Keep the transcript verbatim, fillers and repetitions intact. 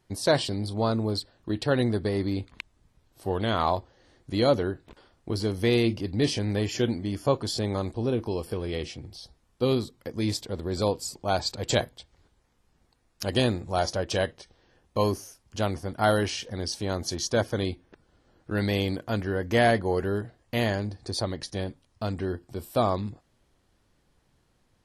sessions. One was returning the baby for now. The other was a vague admission they shouldn't be focusing on political affiliations. Those, at least, are the results last I checked. Again, last I checked, both Jonathan Irish and his fiancée Stephanie remain under a gag order and, to some extent, under the thumb